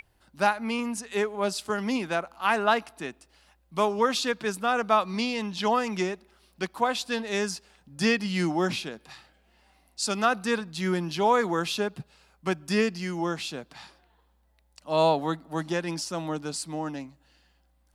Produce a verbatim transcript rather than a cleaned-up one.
that means it was for me, that I liked it. But worship is not about me enjoying it. The question is, did you worship? So not did you enjoy worship, but did you worship? Oh, we're we're getting somewhere this morning.